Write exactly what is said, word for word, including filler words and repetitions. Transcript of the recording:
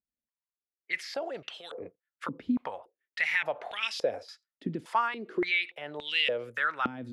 It's so important for people to have a process to define, create, and live their lives